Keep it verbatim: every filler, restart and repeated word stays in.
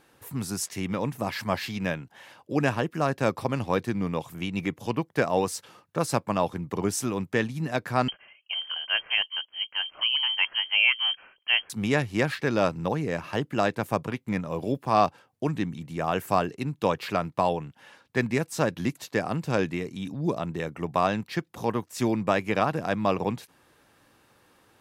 Systeme und Waschmaschinen. Ohne Halbleiter kommen heute nur noch wenige Produkte aus. Das hat man auch in Brüssel und Berlin erkannt. Mehr Hersteller neue Halbleiterfabriken in Europa und im Idealfall in Deutschland bauen. Denn derzeit liegt der Anteil der E U an der globalen Chipproduktion bei gerade einmal rund